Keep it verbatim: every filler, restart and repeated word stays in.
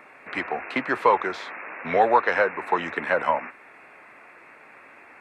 People, keep your focus. More work ahead before you can head home.